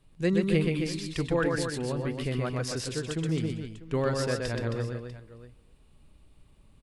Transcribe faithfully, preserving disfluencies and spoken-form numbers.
Then you came east to boarding school and became like a sister to me, Dora said tenderly.